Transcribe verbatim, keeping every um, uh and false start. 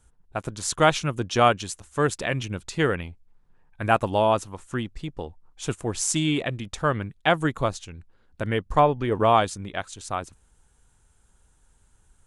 that the discretion of the judge is the first engine of tyranny, and that the laws of a free people should foresee and determine every question that may probably arise in the exercise of